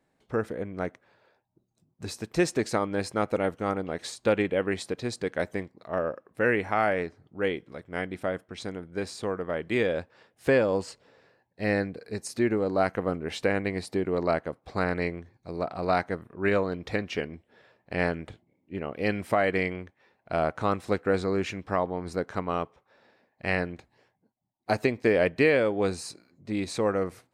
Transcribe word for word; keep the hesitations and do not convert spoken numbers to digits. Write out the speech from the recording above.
perfect. And like the statistics on this, not that I've gone and like studied every statistic, I think are very high rate, like ninety-five percent of this sort of idea fails. And it's due to a lack of understanding. It's due to a lack of planning, a, la- a lack of real intention, and, you know, infighting, uh, conflict resolution problems that come up. And I think the idea was the sort of